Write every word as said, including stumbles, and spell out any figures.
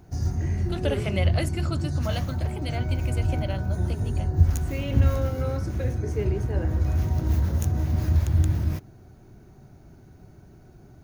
Cultura general, es que justo es como la cultura general tiene que ser general, no técnica. Sí, no, no súper especializada.